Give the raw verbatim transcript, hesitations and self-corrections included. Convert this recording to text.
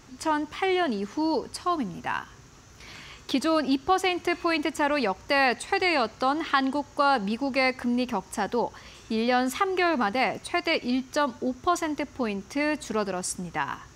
이천팔 년 이후 처음입니다. 기존 이 퍼센트 포인트 차로 역대 최대였던 한국과 미국의 금리 격차도 일 년 삼 개월 만에 최대 일 점 오 퍼센트 포인트 줄어들었습니다.